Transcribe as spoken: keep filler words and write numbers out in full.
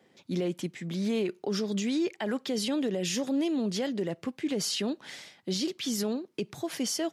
Il a été publié aujourd'hui à l'occasion de la Journée mondiale de la population. Gilles Pizon est professeur